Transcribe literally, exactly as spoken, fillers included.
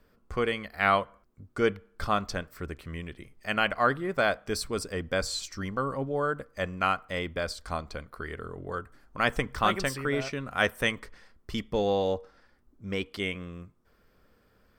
putting out good content for the community. And I'd argue that this was a best streamer award and not a best content creator award. When I think content I creation, that. I think people making